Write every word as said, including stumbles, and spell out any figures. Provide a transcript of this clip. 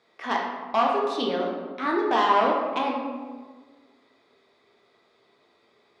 Cut off the keel and the bow and